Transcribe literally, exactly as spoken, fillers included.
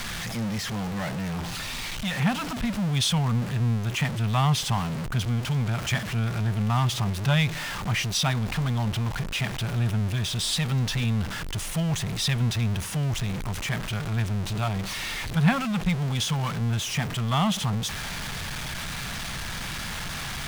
in this world right now. Yeah, how did the people we saw in, in the chapter last time, because we were talking about chapter eleven last time, today I should say we're coming on to look at chapter eleven verses seventeen to forty, seventeen to forty of chapter eleven today. But how did the people we saw in this chapter last time